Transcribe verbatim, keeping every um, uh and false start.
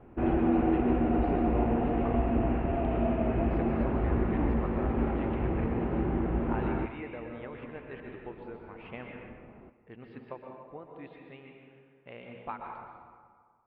Eles não se tocam quanto isso tem é, impacto.